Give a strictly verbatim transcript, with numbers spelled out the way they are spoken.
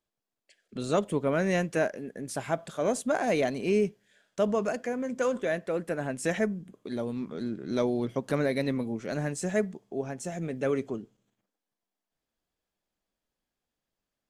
بالظبط. وكمان يعني انت انسحبت خلاص بقى، يعني ايه؟ طبق بقى الكلام اللي انت قلته. يعني انت قلت انا هنسحب لو لو الحكام الاجانب ما جوش، انا هنسحب وهنسحب من الدوري كله.